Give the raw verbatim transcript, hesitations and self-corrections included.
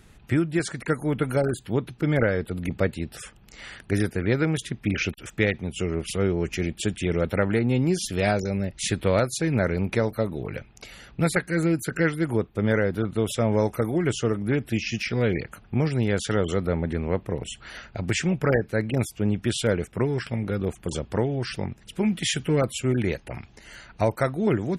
Пьют, дескать, какую-то гадость, вот и помирают от гепатитов. Газета «Ведомости» пишет в пятницу уже, в свою очередь, цитирую, «Отравления не связаны с ситуацией на рынке алкоголя». У нас, оказывается, каждый год помирает от этого самого алкоголя сорок две тысячи человек. Можно я сразу задам один вопрос? А почему про это агентство не писали в прошлом году, в позапрошлом? Вспомните ситуацию летом. Алкоголь, вот